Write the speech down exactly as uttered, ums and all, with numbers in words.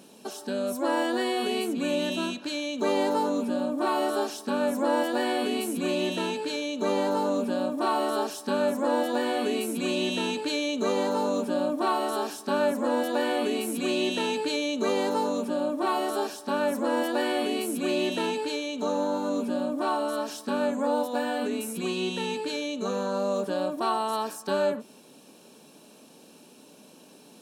The swirling river, river, the river, the swirling river, river, the river, the swirling river, river, the river, the swirling river, river, the river, the swirling river, oh, the vast, the swirling river, oh, the vast, the